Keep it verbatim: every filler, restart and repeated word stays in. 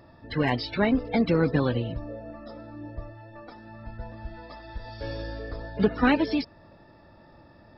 to add strength and durability. The privacy